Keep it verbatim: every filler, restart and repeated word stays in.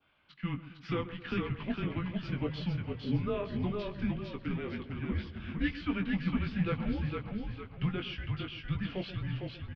Parce que ça impliquerait que quand on réunit ces morceaux, on a une entité qui s'appellerait un rétrovirus, et que ce rétrovirus, il a cause de la chute de défense immunitaire.